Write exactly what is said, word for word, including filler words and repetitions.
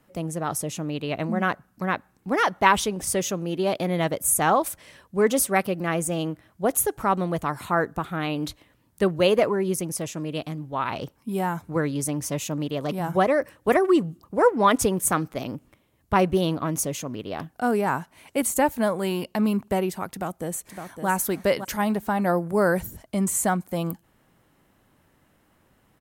things about social media. And we're not, we're not, we're not bashing social media in and of itself. We're just recognizing what's the problem with our heart behind the way that we're using social media and why yeah. we're using social media. Like yeah. what are, what are we, we're wanting something by being on social media. Oh yeah. It's definitely, I mean, Betty talked about this, about this last week, but trying to find our worth in something